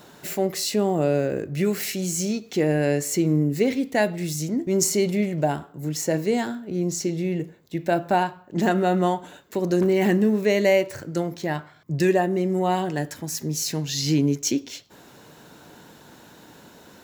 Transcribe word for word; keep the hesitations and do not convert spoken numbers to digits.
Fonction euh, biophysique, euh, c'est une véritable usine. Une cellule, bah, vous le savez, hein, il y a une cellule du papa, de la maman, pour donner un nouvel être. Donc il y a de la mémoire, de la transmission génétique.